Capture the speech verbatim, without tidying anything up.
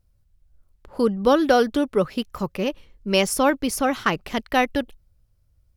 football দলটোৰ প্ৰশিক্ষকে মেচৰ পিছৰ সাক্ষাৎকাৰটোত